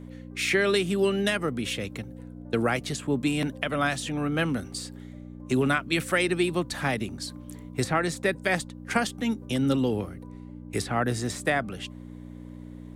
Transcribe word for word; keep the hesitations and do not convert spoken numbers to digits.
Surely he will never be shaken. The righteous will be in everlasting remembrance. He will not be afraid of evil tidings. His heart is steadfast, trusting in the Lord. His heart is established.